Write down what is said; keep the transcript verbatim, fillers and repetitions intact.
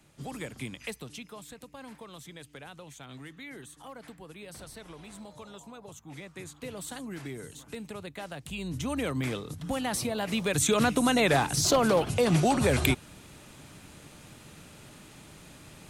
Burger King. Estos chicos se toparon con los inesperados Angry Birds. Ahora tú podrías hacer lo mismo con los nuevos juguetes de los Angry Birds. Dentro de cada King Junior Meal. Vuela hacia la diversión a tu manera, solo en Burger King.